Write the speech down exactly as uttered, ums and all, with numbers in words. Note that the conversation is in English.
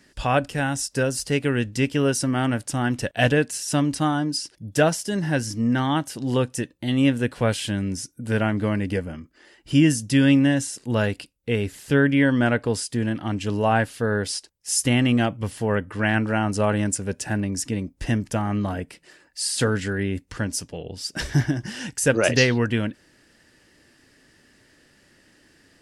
podcast does take a ridiculous amount of time to edit sometimes. Dustin has not looked at any of the questions that I'm going to give him. He is doing this like a third-year medical student on July first, standing up before a grand rounds audience of attendings, getting pimped on like surgery principles. Except right. Today we're doing...